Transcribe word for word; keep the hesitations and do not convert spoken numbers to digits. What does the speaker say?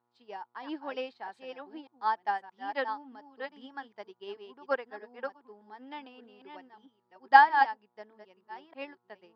ಐಹೊಳೆ ಶಾಸನವು ಆತ ಧೀರರು ಮತ್ತು ಧೀಮಂತರಿಗೆ ಉಡುಗೊರೆಗಳು ಮತ್ತು ಮನ್ನಣೆ ನೀಡುವಲ್ಲಿ ಉದಾರನಾಗಿದ್ದನು ಎಂದು ಹೇಳುತ್ತದೆ.